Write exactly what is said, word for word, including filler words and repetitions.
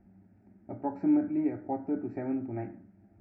approximately a quarter to seven tonight